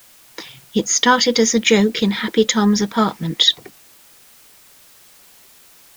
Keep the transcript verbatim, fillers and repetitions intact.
It started as a joke in Happy Tom's apartment.